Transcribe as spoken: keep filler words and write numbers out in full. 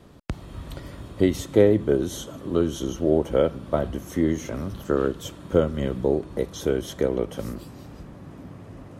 He Scabers loses water by diffusion through its permeable exoskeleton.